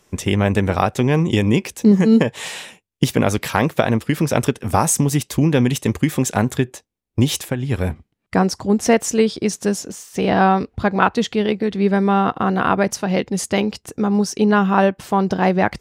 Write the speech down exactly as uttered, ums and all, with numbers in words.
ein Thema in den Beratungen. Ihr nickt. Mhm. Ich bin also krank bei einem Prüfungsantritt. Was muss ich tun, damit ich den Prüfungsantritt nicht verliere? Ganz grundsätzlich ist es sehr pragmatisch geregelt, wie wenn man an ein Arbeitsverhältnis denkt. Man muss innerhalb von drei Werktagen